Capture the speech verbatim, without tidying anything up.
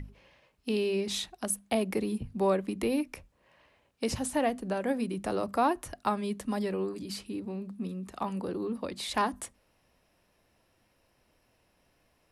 és az egri borvidék, és ha szereted a rövid italokat, amit magyarul úgy is hívunk, mint angolul, hogy shot,